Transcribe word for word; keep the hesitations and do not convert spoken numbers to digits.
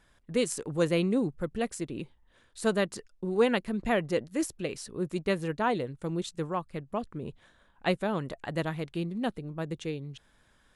This was a new perplexity, so that when I compared this place with the desert island from which the roc had brought me, I found that I had gained nothing by the change.